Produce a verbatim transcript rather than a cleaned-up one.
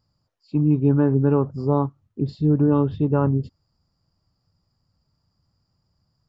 Sin yigmat mraw tẓa, yessiwel usileɣ-nnes.